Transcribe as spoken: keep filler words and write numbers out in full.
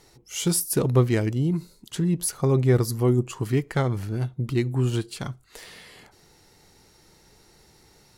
wszyscy obawiali, czyli psychologia rozwoju człowieka w biegu życia.